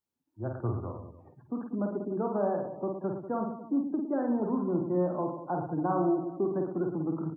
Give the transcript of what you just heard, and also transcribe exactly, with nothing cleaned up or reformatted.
Jak to zrobić? Sztuczki marketingowe podczas książki specjalnie różnią się od arsenału sztuczek, które są wykorzystywane